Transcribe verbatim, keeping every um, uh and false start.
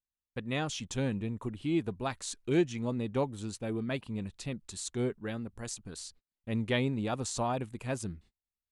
But now she turned and could hear the blacks urging on their dogs as they were making an attempt to skirt round the precipice and gain the other side of the chasm.